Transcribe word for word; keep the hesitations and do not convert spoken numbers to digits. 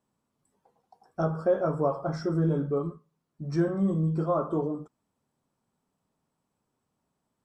Après avoir achevé l'album, Johnny émigra à Toronto.